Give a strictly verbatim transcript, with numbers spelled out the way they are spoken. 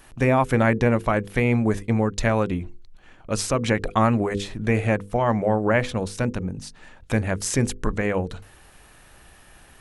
They often identified fame with immortality, a subject on which they had far more rational sentiments than have since prevailed.